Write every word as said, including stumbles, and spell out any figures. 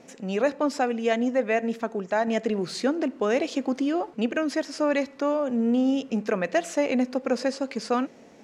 Ni responsabilidad, ni deber, ni facultad, ni atribución del Poder Ejecutivo, ni pronunciarse sobre esto, ni intrometerse en estos procesos que son